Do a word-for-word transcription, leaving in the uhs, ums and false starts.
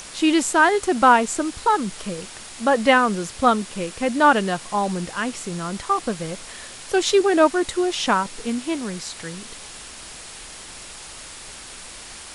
She decided to buy some plum cake, but Downes's plum cake had not enough almond icing on top of it, so she went over to a shop in Henry Street.